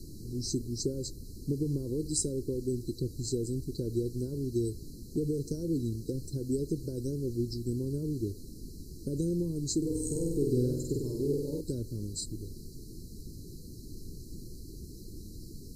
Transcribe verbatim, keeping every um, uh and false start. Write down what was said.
گوشه گوشه‌اش ما با موادی سر کار داریم که تا پیش از این تو طبیعت نبوده، یا بهتر بگیم در طبیعت بدن و وجود ما نبوده. بدن ما همیشه با خاک و درخت و هوا و آب در تماس بوده.